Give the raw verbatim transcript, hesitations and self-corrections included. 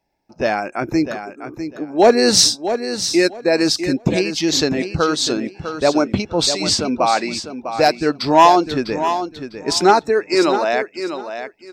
that. I think. That, I think. What is what is it that is contagious in a person that when people see somebody that they're drawn to them? It's not their intellect.